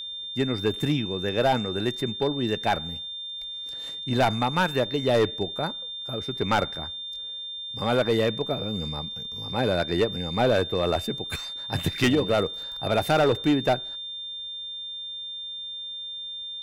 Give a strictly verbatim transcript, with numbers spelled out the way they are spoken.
llenos de trigo, de grano, de leche en polvo y de carne. Y las mamás de aquella época, claro, eso te marca. Mamá de aquella época, mi mamá, mi mamá era de aquella, mi mamá era de todas las épocas, antes que yo, claro. Abrazar a los pibes y tal.